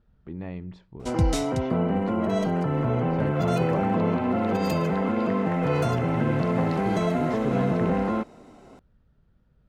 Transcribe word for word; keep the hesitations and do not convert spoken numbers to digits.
be named. We'll so